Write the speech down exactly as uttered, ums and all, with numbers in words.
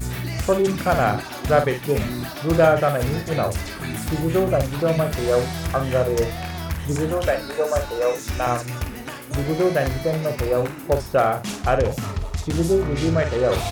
서림카나 라벳 등 루다 जानायनि उनाव जिगुजौ दाइनजिद' मायथाइयाव हांगारि, जिगुजौ दाइनजिद' मायथाइयाव नाम, जिगुजौ दाइनजिदाइन मायथाइयाव फपचा आरो जिगुजौ गुजि मायथाइयाव